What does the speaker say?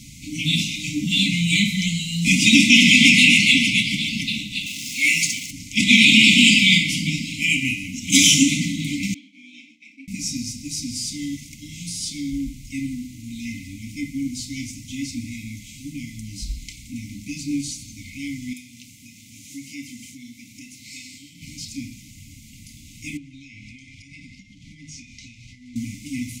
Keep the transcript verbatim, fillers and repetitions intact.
This is this is so all so interrelated, and I think one of the strides that Jason had earlier was, you know, the business, the hiring, the, the pre-K through twelve. It, it, it all has to interrelate. You know, I think a couple points that, that are, you know,